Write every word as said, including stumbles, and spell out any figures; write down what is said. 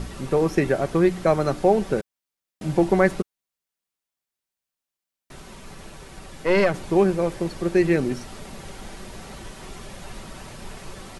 Então, ou seja, a torre que estava na ponta, um pouco mais... É, as torres, elas estão se protegendo. Isso.